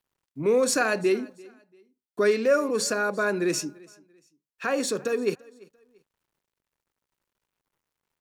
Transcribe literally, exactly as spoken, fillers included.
Musa dey koye lewru Saban resi hay so tawi